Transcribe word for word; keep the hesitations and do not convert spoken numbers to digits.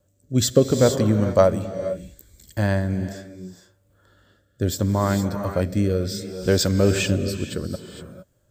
We spoke about the human body, and there's the mind of ideas, there's emotions which are in the